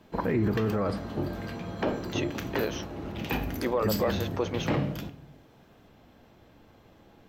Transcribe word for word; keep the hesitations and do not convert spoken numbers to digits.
Sí, lo puedes robar. Sí, eso. Y bueno, las bases pues me suben.